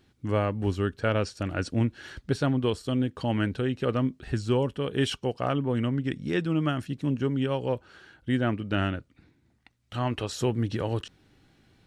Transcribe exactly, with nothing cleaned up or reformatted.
و بزرگتر هستن از اون. مثل همون داستان کامنت هایی که آدم هزار تا عشق و قلب و اینا میگه، یه دونه منفی که اونجا میگه آقا ریدم تو دهنت، تا هم تا صبح میگی آقا